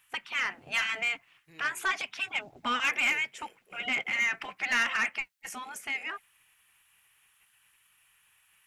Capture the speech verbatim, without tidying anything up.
Ken. Yani hmm. ben sadece Ken'im. Barbie evet çok böyle e, popüler. Herkes onu seviyor.